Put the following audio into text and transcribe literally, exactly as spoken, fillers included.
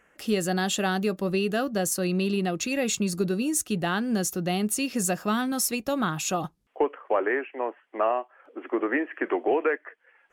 ki je za naš radio povedal, da so imeli na včerajšnji zgodovinski dan na Studencih zahvalno sveto mašo. Kot hvaležnost na zgodovinski dogodek